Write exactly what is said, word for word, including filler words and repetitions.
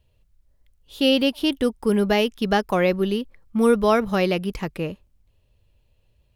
সেইদেখি তোক কোনোবাই কিবা কৰে বুলি মোৰ বৰ ভয় লাগি থাকে